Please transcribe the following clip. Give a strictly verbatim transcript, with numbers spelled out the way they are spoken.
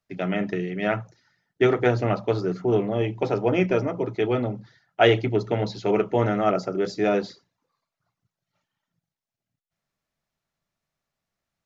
prácticamente. Y mira, yo creo que esas son las cosas del fútbol, ¿no? Y cosas bonitas, ¿no? Porque, bueno, hay equipos como se sobreponen, ¿no? A las adversidades.